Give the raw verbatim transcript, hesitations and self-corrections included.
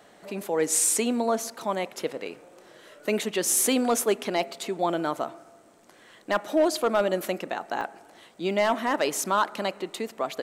looking for is seamless connectivity. Things should just seamlessly connect to one another. Now pause for a moment and think about that. You now have a smart connected toothbrush that